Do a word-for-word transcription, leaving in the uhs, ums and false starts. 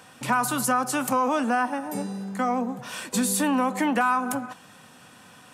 Castles out to for let go, just to knock him down.